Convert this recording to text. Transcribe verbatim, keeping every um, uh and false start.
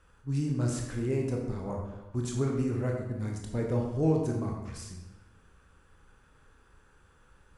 We must create a power which will be recognized by the whole democracy.